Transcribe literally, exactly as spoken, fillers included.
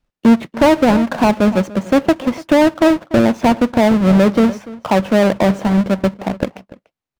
Each program covers a specific historical, philosophical, religious, cultural, or scientific topic.